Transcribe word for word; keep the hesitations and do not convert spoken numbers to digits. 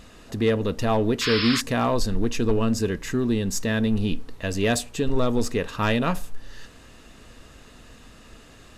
to be able to tell which are these cows and which are the ones that are truly in standing heat. As the estrogen levels get high enough,